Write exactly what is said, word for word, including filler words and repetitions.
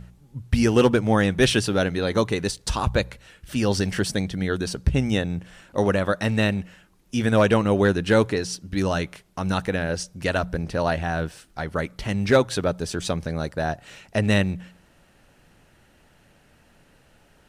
be a little bit more ambitious about it and be like, okay, this topic feels interesting to me, or this opinion or whatever. And then even though I don't know where the joke is, be like, I'm not going to get up until I have, I write ten jokes about this or something like that. And then